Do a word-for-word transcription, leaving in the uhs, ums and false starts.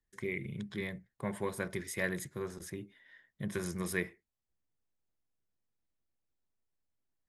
que incluyen con fuegos artificiales y cosas así. Entonces, no sé.